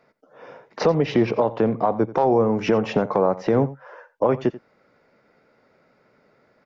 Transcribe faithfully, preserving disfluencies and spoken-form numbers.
Co myślisz o tym, aby połę wziąć na kolację? Ojciec